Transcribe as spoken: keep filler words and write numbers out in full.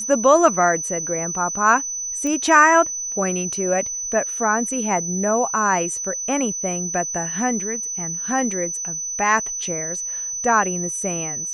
"It's the boulevard," said Grandpapa. "See, child?" pointing to it, but Phronsie had no eyes for anything but the hundreds and hundreds of bath chairs dotting the sands.